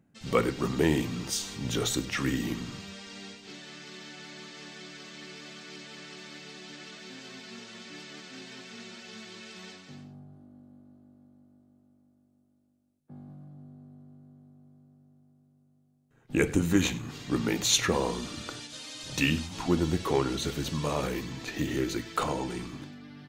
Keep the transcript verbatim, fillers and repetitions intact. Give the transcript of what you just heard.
but it remains just a dream. Yet the vision remains strong. Deep within the corners of his mind, he hears it calling.